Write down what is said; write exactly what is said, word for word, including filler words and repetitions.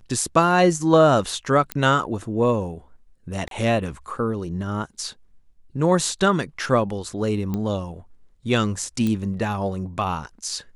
Despised love struck not with woe, that head of curly knots, nor stomach troubles laid him low, young Stephen Dowling Bots.